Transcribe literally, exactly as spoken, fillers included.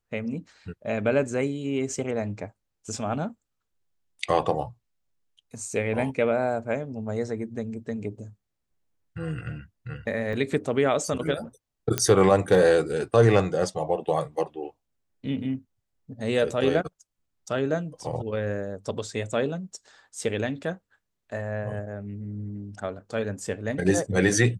فاهمني؟ آه، بلد زي سريلانكا، تسمع عنها؟ اه طبعا. اه. سريلانكا بقى فاهم مميزة جدا جدا جدا. مم. مم. آه، ليك في الطبيعة أصلا وكده. سريلانكا. آه، تايلاند اسمع برضو عن برضو. م- م. هي آه، تايلاند. تايلاند. تايلاند اه. و طب بص، هي تايلاند، سريلانكا، اه. آم... هقول لك تايلاند، سريلانكا. ماليزي ماليزي